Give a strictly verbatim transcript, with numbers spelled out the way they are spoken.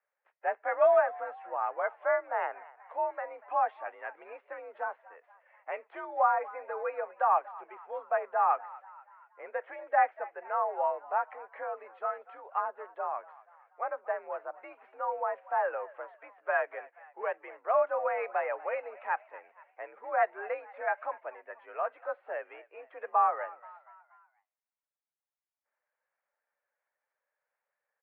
that Perrault and Francois were fair men, calm and impartial in administering justice, and too wise in the way of dogs to be fooled by dogs. In the twin decks of the Narwhal, Buck and Curly joined two other dogs. One of them was a big snow-white fellow from Spitsbergen who had been brought away by a whaling captain, and who had later accompanied the Geological Survey into the Barents.